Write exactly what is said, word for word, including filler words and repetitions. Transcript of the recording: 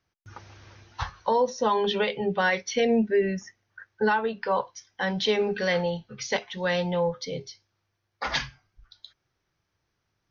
All songs written by Tim Booth, Larry Gott and Jim Glennie, except where noted.